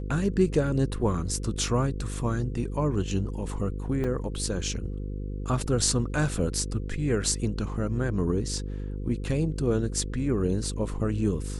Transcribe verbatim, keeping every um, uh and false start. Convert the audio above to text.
I began at once to try to find the origin of her queer obsession. After some efforts to pierce into her memories, we came to an experience of her youth.